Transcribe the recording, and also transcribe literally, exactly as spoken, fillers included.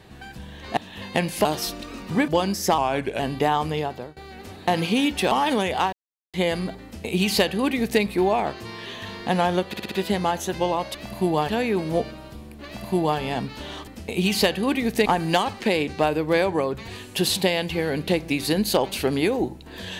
and first ripped one side and down the other. And he finally, I asked him, he said, "Who do you think you are?" And I looked at him, I said, "Well, I'll t- who I tell you wh- who I am." He said, "Who do you think? I'm not paid by the railroad to stand here and take these insults from you."